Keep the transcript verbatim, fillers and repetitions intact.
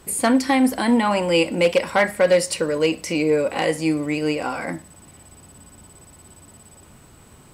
sometimes unknowingly make it hard for others to relate to you as you really are.